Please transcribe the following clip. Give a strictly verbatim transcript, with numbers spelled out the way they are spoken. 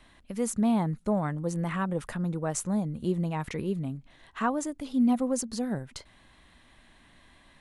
If this man, Thorn, was in the habit of coming to West Lynne evening after evening, how was it that he never was observed?